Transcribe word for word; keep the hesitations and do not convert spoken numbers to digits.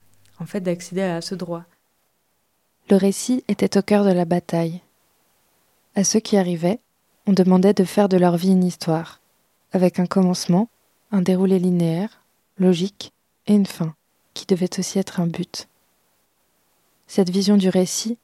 en fait, d'accéder à ce droit. Le récit était au cœur de la bataille. À ceux qui arrivaient, on demandait de faire de leur vie une histoire, avec un commencement, un déroulé linéaire, logique, et une fin, qui devait aussi être un but. Cette vision du récit